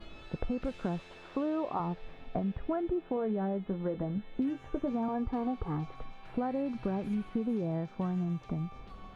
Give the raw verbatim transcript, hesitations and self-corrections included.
The paper crest flew off, and twenty-four yards of ribbon, each with a valentine attached, fluttered brightly through the air for an instant.